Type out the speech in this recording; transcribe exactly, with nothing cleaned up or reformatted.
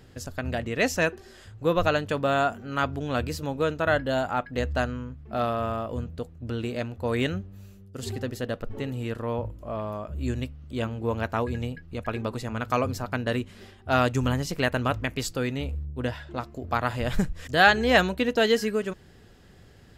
misalkan nggak di reset, gue bakalan coba nabung lagi. Semoga ntar ada updatean uh, untuk beli M coin, terus kita bisa dapetin hero uh, unik yang gue nggak tahu ini yang paling bagus yang mana. Kalau misalkan dari uh, jumlahnya sih kelihatan banget Mephisto ini udah laku parah ya. Dan ya mungkin itu aja sih, gue cuma